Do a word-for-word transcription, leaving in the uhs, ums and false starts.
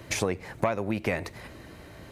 by the weekend.